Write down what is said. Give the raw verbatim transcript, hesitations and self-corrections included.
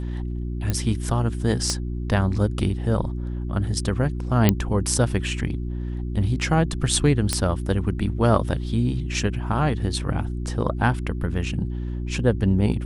As he thought of this, down Ludgate Hill, on his direct line towards Suffolk Street, and he tried to persuade himself that it would be well that he should hide his wrath till after provision should have been made